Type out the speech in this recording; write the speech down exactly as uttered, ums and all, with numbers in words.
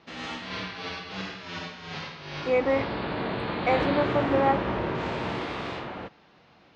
Tiene, es una enfermedad